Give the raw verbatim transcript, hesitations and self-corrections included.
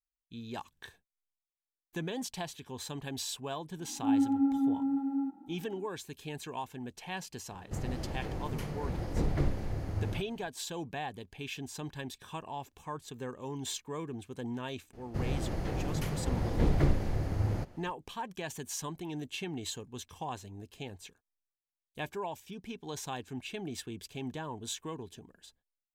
Yuck. The men's testicles sometimes swelled to the size of a plum. Even worse, the cancer often metastasized and attacked other organs. The pain got so bad that patients sometimes cut off parts of their own scrotums with a knife or razor just for some relief. Now, Pod guessed that something in the chimney soot was causing the cancer. After all, few people aside from chimney sweeps came down with scrotal tumors.